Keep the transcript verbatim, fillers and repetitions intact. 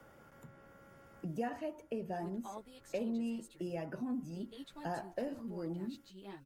Gareth Evans est né et a grandi à Irwin,